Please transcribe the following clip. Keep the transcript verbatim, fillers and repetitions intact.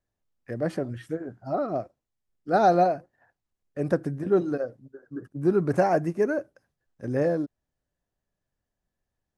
يا باشا مش لاقي. اه. لا لا، انت بتديله ال... بتديله البتاعه دي كده، اللي هي